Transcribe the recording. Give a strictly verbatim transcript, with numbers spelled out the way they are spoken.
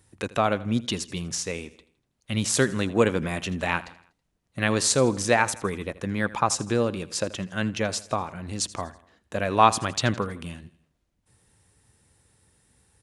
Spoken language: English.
the thought of Mitya's being saved, and he certainly would have imagined that. And I was so exasperated at the mere possibility of such an unjust thought on his part that I lost my temper again.